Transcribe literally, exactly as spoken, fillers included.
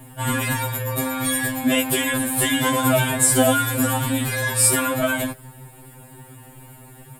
Make you feel like so right, so right.